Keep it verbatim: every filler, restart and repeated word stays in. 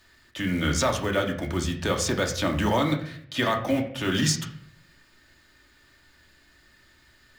C'est une zarzuela du compositeur Sébastien Duron qui raconte l'histoire